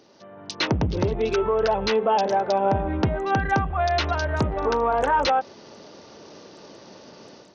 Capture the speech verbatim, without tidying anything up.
Baby ke borang we baraka.